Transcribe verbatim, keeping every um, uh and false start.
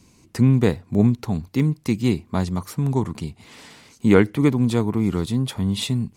등배, 몸통, 뜀뛰기, 마지막 숨 고르기. 이 열두 개 동작으로 이루어진 전신